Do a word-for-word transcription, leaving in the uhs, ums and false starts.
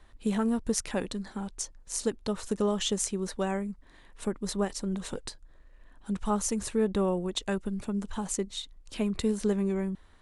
He hung up his coat and hat, slipped off the galoshes he was wearing, for it was wet underfoot, and passing through a door which opened from the passage, came to his living room.